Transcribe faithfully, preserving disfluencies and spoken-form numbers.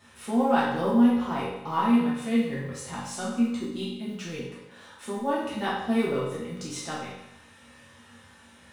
Before I blow my pipe, I and my friend here must have something to eat and drink, for one cannot play well with an empty stomach.